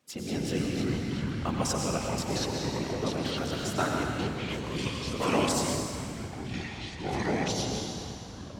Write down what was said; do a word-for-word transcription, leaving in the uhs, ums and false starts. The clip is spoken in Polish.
Ambasadora francuskiego w Kazachstanie, w Rosji.